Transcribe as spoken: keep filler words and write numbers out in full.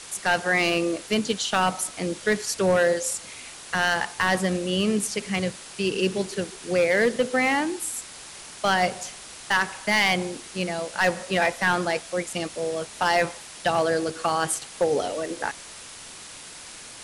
discovering vintage shops and thrift stores uh, as a means to kind of be able to wear the brands. But back then, you know, I you know I found, like, for example, a five dollar Lacoste polo, and that